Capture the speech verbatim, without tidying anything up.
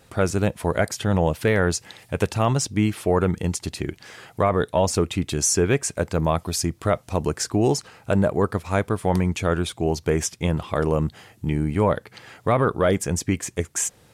president for external affairs at the Thomas B. Fordham Institute. Robert also teaches civics at Democracy Prep Public Schools, a network of high-performing charter schools based in Harlem, New York. Robert writes and speaks extensively